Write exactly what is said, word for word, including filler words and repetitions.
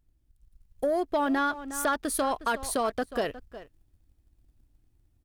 ओह् पौना सत्त सौ अट्ठ सौ तक्कर